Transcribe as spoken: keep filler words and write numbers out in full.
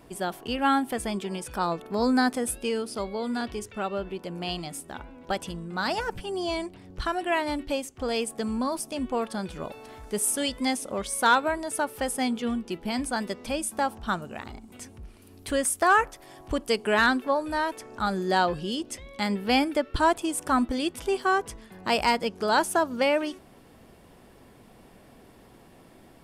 Of Iran, first engine is called walnut stew, so walnut is probably the main star. But in my opinion, pomegranate paste plays the most important role. The sweetness or sourness of fesenjoon depends on the taste of pomegranate. To start, put the ground walnut on low heat, and when the pot is completely hot, I add a glass of very